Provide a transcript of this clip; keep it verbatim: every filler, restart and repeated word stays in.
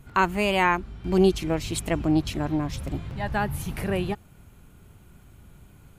averea bunicilor și străbunicilor noștri. Iată, ați creat